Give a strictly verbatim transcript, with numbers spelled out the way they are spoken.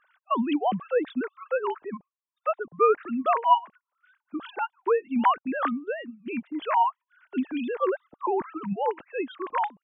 Only one face never failed him, that of Bertrand Ballard, who sat where he might now and then meet his eye, and who never left the courtroom while the case was on.